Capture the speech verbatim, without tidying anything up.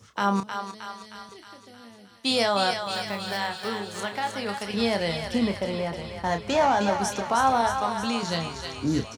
Ам, ам, ам, пела, когда был закат ее карьеры, кинокарьеры. Она пела, она выступала вам ближе. Нет.